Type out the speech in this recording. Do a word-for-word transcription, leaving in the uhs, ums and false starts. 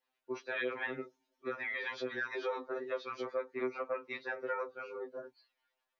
Posteriorment, la divisió seria dissolta i els seus efectius repartits entre altres unitats.